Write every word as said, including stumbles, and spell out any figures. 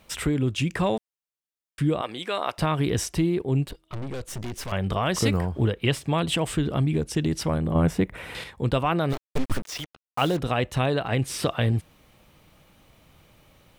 Trilogy kaufen für Amiga, Atari S T und Amiga C D zweiunddreißig genau. oder erstmalig auch für Amiga C D zweiunddreißig. Und da waren dann im Prinzip alle drei Teile eins zu eins